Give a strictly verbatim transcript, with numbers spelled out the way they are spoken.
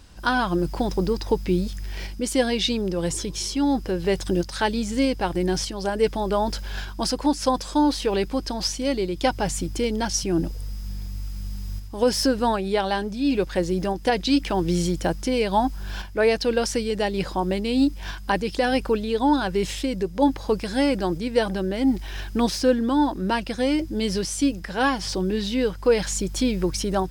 armes contre d'autres pays, mais ces régimes de restriction peuvent être neutralisés par des nations indépendantes en se concentrant sur les potentiels et les capacités nationaux. Recevant hier lundi le président tadjik en visite à Téhéran, l'ayatollah Seyyed Ali Khamenei a déclaré que l'Iran avait fait de bons progrès dans divers domaines, non seulement malgré, mais aussi grâce aux mesures coercitives occidentales.